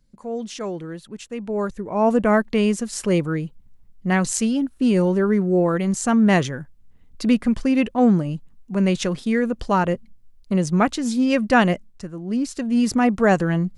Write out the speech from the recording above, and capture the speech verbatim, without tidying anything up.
cold shoulders which they bore through all the dark days of slavery, now see and feel their reward in some measure, to be completed only when they shall hear the plaudit, inasmuch as ye have done it to the least of these my brethren,